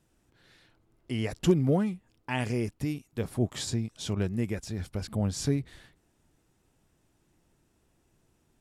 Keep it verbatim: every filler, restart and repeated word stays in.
Et à tout de moins, arrêter de focusser sur le négatif parce qu'on le sait,